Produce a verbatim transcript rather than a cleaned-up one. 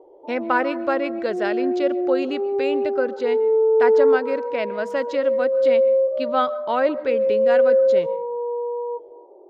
हे बारीक बारीक गजालींचेर पयलीं पेंट करचें ताच्या मागीर कॅनवसाचेर वचचें किंवा ऑयल पेंटिंगार वचचें.